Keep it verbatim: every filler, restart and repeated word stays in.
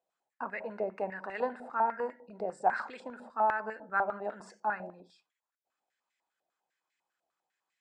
Aber in der generellen Frage, in der sachlichen Frage waren wir uns einig.